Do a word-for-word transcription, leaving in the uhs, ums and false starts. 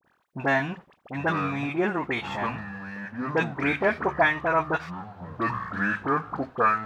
Then, in the medial rotation, the greater trochanter of the the greater trochanter